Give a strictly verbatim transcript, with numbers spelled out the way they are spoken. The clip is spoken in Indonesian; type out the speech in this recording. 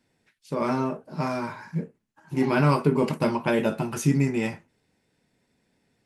Soal ah, gimana waktu gue pertama kali datang ke sini nih ya.